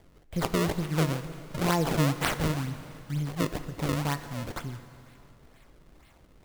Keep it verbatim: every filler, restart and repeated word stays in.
His face was livid, his eyes seemed to burn, and his lips were turned back on his teeth.